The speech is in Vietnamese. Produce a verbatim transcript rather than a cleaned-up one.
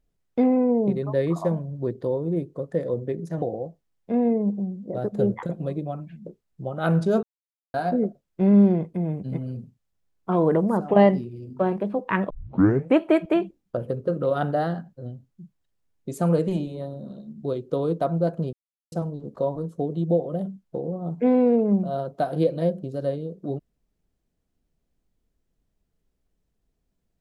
Ừ, Thì đến đấy có. xong buổi tối thì có thể ổn định sang bổ Ừ, ừ, để và tôi ghi thưởng lại. thức mấy cái món món ăn trước Ừ, đấy. ừ, ừ, ừ. Ừ. Ừ, đúng rồi, Xong quên, thì quên cái khúc ăn. tiếp tiếp tiếp. phải thưởng thức đồ ăn đã. Ừ. Thì xong đấy thì ờ, buổi tối tắm giặt nghỉ xong thì có cái phố đi bộ đấy, phố Ừ, ờ, Tạ Hiện đấy, thì ra đấy uống